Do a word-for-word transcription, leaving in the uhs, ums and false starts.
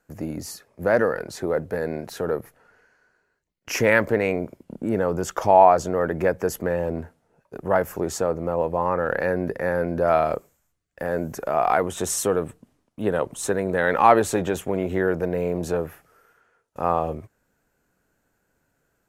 these veterans who had been sort of championing, you know, this cause in order to get this man, rightfully so, the Medal of Honor. And and uh, and uh, I was just sort of, you know, sitting there. And obviously just when you hear the names of um,